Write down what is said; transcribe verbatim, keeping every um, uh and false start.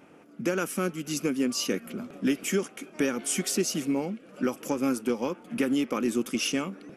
Dès la fin du dix-neuvième siècle, les Turcs perdent successivement leurs provinces d'Europe, gagnées par les Autrichiens,